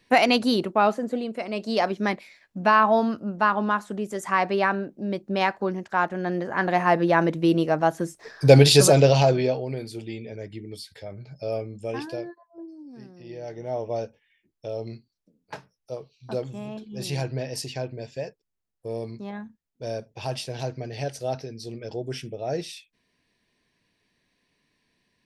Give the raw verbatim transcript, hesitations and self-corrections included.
Für Energie. Du brauchst Insulin für Energie. Aber ich meine, warum, warum machst du dieses halbe Jahr mit mehr Kohlenhydrate und dann das andere halbe Jahr mit weniger? Was ist? Damit ich das andere halbe Jahr ohne Insulin Energie benutzen kann. Ähm, weil ah. ich da. Ja, genau, weil ähm, äh, da okay. esse ich halt mehr, esse ich halt mehr Fett. Ähm, ja. äh, halte ich dann halt meine Herzrate in so einem aerobischen Bereich.